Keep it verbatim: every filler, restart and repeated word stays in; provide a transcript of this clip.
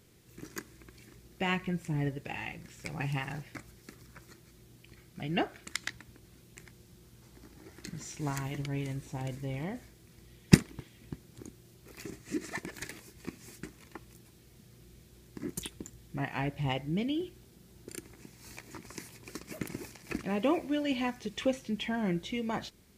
back inside of the bag. So I have my Nook. Slide right inside there. My iPad mini. And I don't really have to twist and turn too much.